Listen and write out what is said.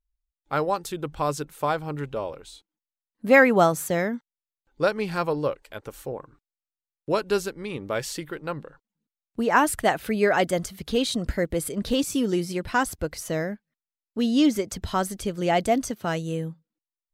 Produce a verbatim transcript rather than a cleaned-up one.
I want to deposit five hundred dollars. Very well, sir. Let me have a look at the form. What does it mean by secret number? We ask that for your identification purpose in case you lose your passbook, sir. We use it to positively identify you.